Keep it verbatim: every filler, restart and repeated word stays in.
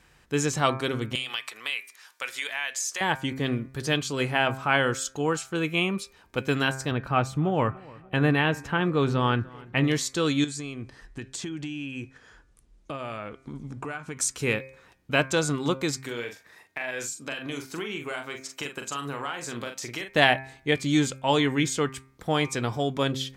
this is how good of a game I can make. But if you add staff, you can potentially have higher scores for the games, but then that's going to cost more. And then as time goes on, and you're still using the two D uh, graphics kit, that doesn't look as good as that new three D graphics kit that's on the horizon. But to get that, you have to use all your research points and a whole bunch